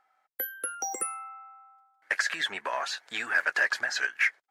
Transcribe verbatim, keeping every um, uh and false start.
Excuse me, boss. You have a text message.